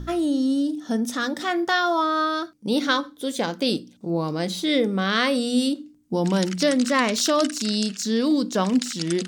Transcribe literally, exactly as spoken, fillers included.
阿姨，很常看到啊。你好，猪小弟，我们是蚂蚁，我们正在收集植物种子，